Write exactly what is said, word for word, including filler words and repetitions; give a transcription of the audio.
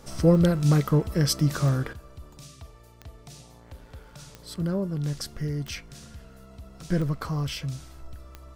Format micro S D card. So now on the next page, a bit of a caution.